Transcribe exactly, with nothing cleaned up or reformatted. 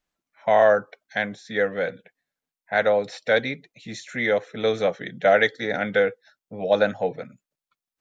Hart, and Seerveld had all studied history of philosophy directly under Vollenhoven.